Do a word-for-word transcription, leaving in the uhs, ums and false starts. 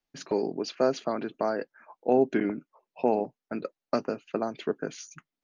School was first founded by Auboon Hall and other philanthropists.